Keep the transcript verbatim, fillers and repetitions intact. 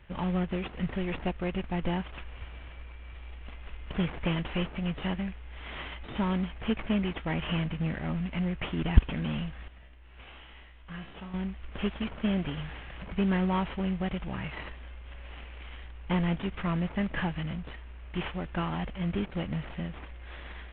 all others until you're separated by death. Please stand facing each other. Sean, take Sandy's right hand in your own and repeat after me. I, Sean, take you, Sandy, to be my lawfully wedded wife, and I do promise and covenant before God and these witnesses